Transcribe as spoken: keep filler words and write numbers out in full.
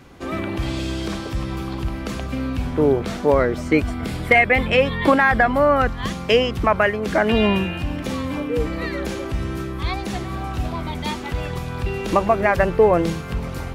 two, four, six, seven, eight. Kunadamot. eight. Mabaling ka nun. Magbagnadan tuon.